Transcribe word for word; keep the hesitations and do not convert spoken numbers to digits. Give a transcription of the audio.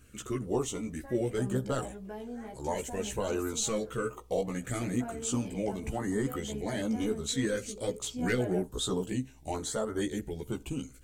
This could worsen before they get better. A large brush fire in Selkirk, Albany County, consumed more tthan twenty acres of land near the C S X Railroad facility on Saturday, April the fifteenth.